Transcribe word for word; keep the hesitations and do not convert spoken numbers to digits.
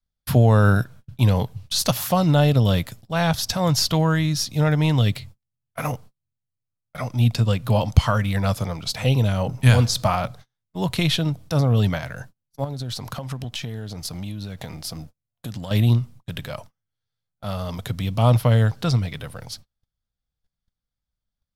for, you know, just a fun night of like laughs, telling stories. You know what I mean? Like, I don't, I don't need to like go out and party or nothing. I'm just hanging out yeah. one spot. The location doesn't really matter. As long as there's some comfortable chairs and some music and some good lighting, good to go. Um, it could be a bonfire. Doesn't make a difference.